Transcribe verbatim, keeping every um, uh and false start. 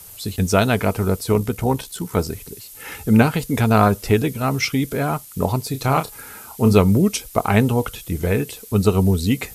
sich in seiner Gratulation betont zuversichtlich. Im Nachrichtenkanal Telegram schrieb er, noch ein Zitat, »Unser Mut beeindruckt die Welt, unsere Musik